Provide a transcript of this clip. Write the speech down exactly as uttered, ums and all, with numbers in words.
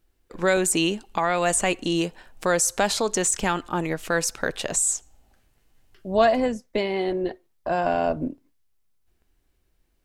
Rosie, R O S I E, for a special discount on your first purchase. What has been um,